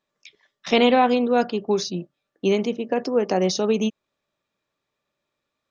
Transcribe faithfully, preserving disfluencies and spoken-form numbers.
Genero aginduak ikusi, identifikatu eta desobeditu daitezke.